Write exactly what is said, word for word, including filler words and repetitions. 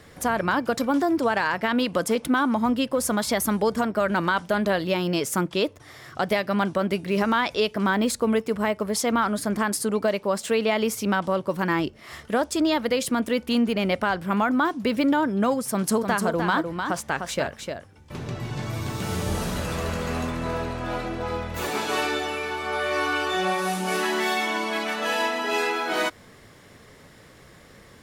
चारमा गठबन्धनद्वारा आगामी बजेटमा महँगीको समस्या सम्बोधन गर्न मापदण्ड ल्याइने संकेत। अध्यागमन बन्दी गृहमा एक मानिसको मृत्यु भएको विषयमा अनुसन्धान सुरु गरेको अस्ट्रेलियाली सीमा बलको भनाई। र चिनिया विदेश मन्त्री तीन दिने नेपाल भ्रमणमा विभिन्न नौ सम्झौताहरूमा हस्ताक्षर।